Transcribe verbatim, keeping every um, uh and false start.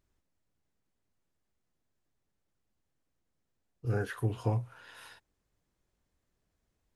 Ouais, je comprends.